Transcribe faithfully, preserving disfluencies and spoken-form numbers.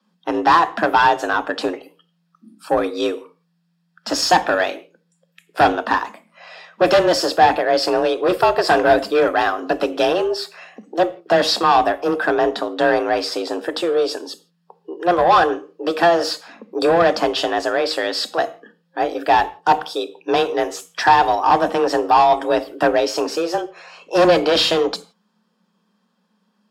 And that provides an opportunity for you to separate from the pack. Within This Is Bracket Racing Elite, we focus on growth year-round, but the gains, they're, they're small, they're incremental during race season for two reasons. Number one, because your attention as a racer is split, right? You've got upkeep, maintenance, travel, all the things involved with the racing season, in addition to